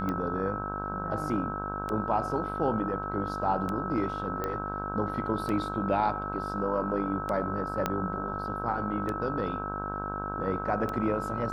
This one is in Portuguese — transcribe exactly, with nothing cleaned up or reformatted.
vida, né? Assim, não passam fome, né? Porque o Estado não deixa, né? Não ficam sem estudar, porque senão a mãe e o pai não recebem o Bolsa Família também, né? E cada criança recebe